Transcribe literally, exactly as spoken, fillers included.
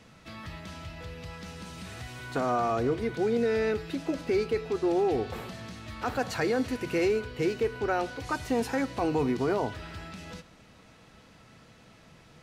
자, 여기 보이는 피콕 데이게코도 아까 자이언트 데이게코랑 똑같은 사육 방법이고요.